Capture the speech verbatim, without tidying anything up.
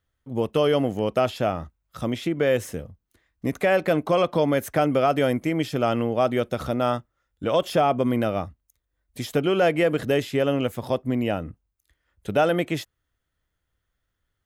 באותו יום ובאותה שעה, חמישי בעשר, נתקהל כאן כל הקומץ, כאן ברדיו האינטימי שלנו, רדיו התחנה, לעוד שעה במנהרה. תשתדלו להגיע בכדי שיהיה לנו לפחות מניין. תודה למיקי.